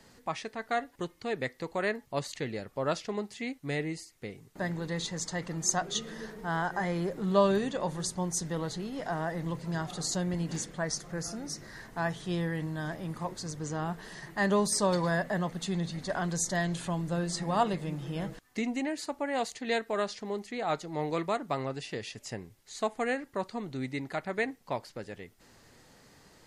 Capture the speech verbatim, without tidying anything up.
পাশে থাকার প্রত্যয় ব্যক্ত করেন অস্ট্রেলিয়ার পররাষ্ট্রমন্ত্রী Mary's pain. Bangladesh has taken such uh, a load of responsibility uh, in looking after so many displaced persons uh, here in uh, in Cox's Bazar, and also uh, an opportunity to understand from those who are living here. তিন দিনের সফরে অস্ট্রেলিয়ার পররাষ্ট্রমন্ত্রী আজ মঙ্গলবার বাংলাদেশে এসেছেন। সফরের প্রথম দুই দিন কাটাবেন কক্সবাজারে।